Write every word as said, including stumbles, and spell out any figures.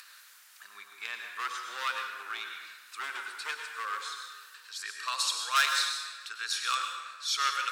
And we begin in verse one and we'll read through to the tenth verse as the apostle writes to this young servant